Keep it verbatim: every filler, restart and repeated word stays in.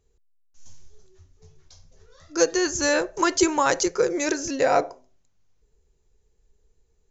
гдз математика мерзляк